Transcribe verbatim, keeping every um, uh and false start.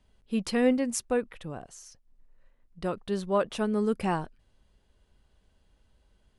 He turned and spoke to us. "Doctor's watch on the lookout."